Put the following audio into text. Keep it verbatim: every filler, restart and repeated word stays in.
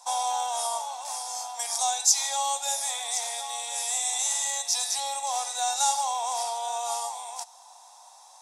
میخوای چیا ببینی چجور بردنمو